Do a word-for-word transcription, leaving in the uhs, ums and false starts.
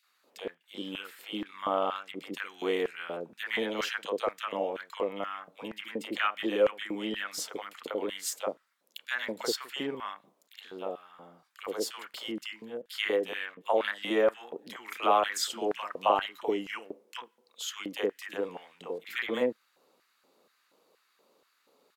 il film di Peter Weir del millenovecentottantanove con un indimenticabile Robin Williams come protagonista. Bene, in questo film il professor Keating chiede a un allievo di urlare il suo barbarico Yop sui tetti del mondo. Il riferimento